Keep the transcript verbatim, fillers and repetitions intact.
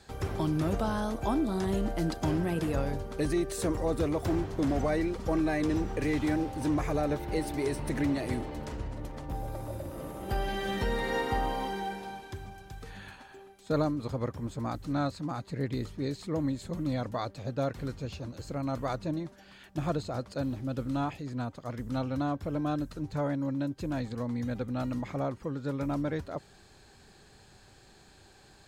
On mobile, online and on radio. إذا تسمعوا ذلكم بموبايل, أونلاين, راديو, زم حلالف إس بي إس تقرنيا إيو. سلام زخبركم سمعتنا سمعت راديو إس بي إس لومي سوني أربعة حدار كلتشن إسران أربعة تاني نحد ساعات نحمد بنا حيزنا تقربنا لنا فلما نتنتاوين وننتنا يزلومي مدبنا نمحلال فول زلنا مريت أف